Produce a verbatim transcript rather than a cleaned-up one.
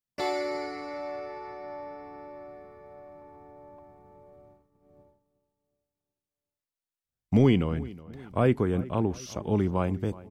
Muinoin, aikojen alussa oli vain vettä.